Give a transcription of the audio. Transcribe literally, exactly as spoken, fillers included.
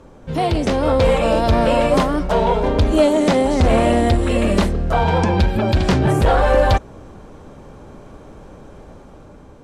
Pain is over. Yeah. My sorrow.